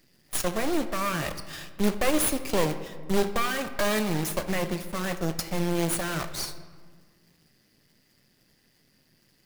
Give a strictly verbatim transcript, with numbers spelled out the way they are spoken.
So when you buy it, you basically, you're buying earnings that may be five or ten years out.